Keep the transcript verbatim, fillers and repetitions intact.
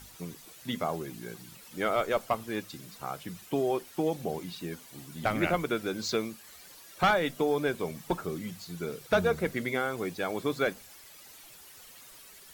嗯，立法委员，你要要要帮这些警察去多多谋一些福利，因为他们的人生太多那种不可预知的，大家可以平平安安回家。我说实在。